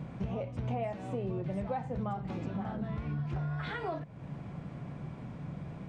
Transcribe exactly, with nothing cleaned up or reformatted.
hit K F C with an aggressive marketing plan. Hang on.